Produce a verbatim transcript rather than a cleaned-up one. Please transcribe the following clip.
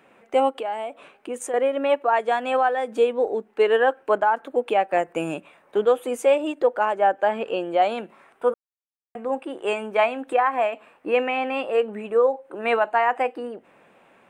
वो क्या है कि शरीर में पाए जाने वाला जैव उत्प्रेरक पदार्थ को क्या कहते हैं? तो दोस्तों इसे ही तो कहा जाता है एंजाइम। तो दूं कि एंजाइम क्या है, ये मैंने एक वीडियो में बताया था कि